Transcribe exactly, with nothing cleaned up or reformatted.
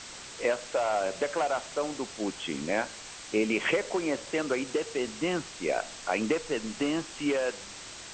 essa declaração do Putin, né? Ele reconhecendo a independência, a independência